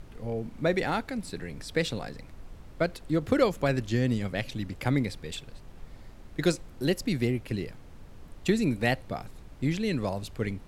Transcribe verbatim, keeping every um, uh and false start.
or maybe are considering specializing, but you're put off by the journey of actually becoming a specialist. Because let's be very clear, choosing that path usually involves putting